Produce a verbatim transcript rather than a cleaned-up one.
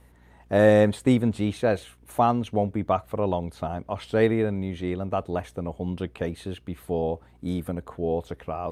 Um, Stephen G says, fans won't be back for a long time. Australia and New Zealand had less than one hundred cases before even a quarter crowd